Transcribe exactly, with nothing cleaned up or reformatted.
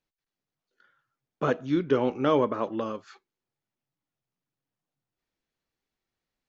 But you don't know about love.